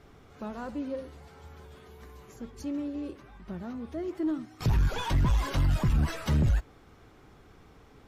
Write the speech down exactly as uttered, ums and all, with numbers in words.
बड़ा भी है। सच्ची में ये बड़ा होता है इतना?